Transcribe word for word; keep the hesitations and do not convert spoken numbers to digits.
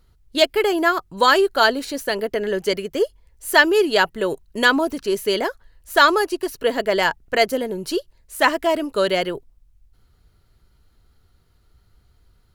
ఎక్కడైనా వాయు కాలుష్య సంఘటనలు జరిగితే సమీర్ యాప్లో నమోదు చేసేలా సామాజిక స్పృహ గల ప్రజల నుంచి సహకారం కోరారు.